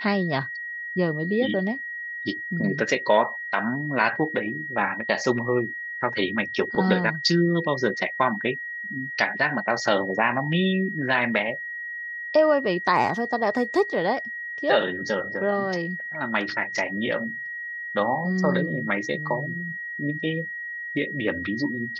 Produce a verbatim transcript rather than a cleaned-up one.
Hay nhỉ, giờ mới biết thì, luôn đấy. thì Ừ. người ta sẽ có tắm lá thuốc đấy và với cả xông hơi. Tao thấy mày kiểu cuộc đời tao Ờ. chưa bao giờ trải qua một cái cảm giác mà tao sờ vào da nó mí da em bé. Ê ơi, bị tả thôi tao đã thấy thích rồi đấy. Khiếp. Trời trời trời, Rồi. chắc là mày phải trải nghiệm đó. Ừ. Sau đấy thì mày sẽ Ừ. có những cái địa điểm ví dụ như